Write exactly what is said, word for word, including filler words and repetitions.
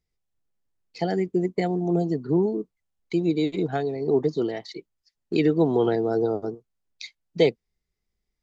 খেলা দেখতে দেখতে এমন মনে হয় যে ধুর টিভি টিভি ভাঙে ভাঙে উঠে চলে আসি, এরকম মনে হয় মাঝে মাঝে। দেখ